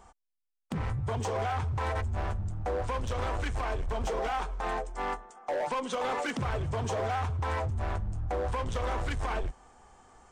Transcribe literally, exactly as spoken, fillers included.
Vamos jogar, vamos jogar Free Fire, vamos jogar, vamos jogar Free Fire, vamos jogar, vamos jogar Free Fire.